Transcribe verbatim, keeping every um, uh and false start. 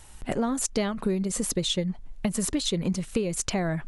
At last doubt grew into suspicion, and suspicion into fierce terror.